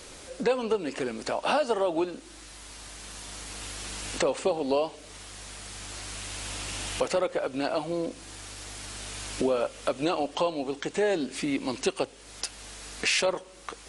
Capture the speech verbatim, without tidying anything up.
ده من ضمن الكلام بتاعه. هذا الرجل توفاه الله وترك أبناءه، وأبناءه قاموا بالقتال في منطقة الشرق